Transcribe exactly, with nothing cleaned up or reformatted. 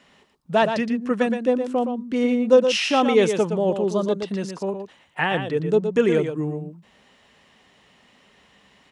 That didn't prevent them from being the chummiest of mortals on the tennis court and in the billiard room.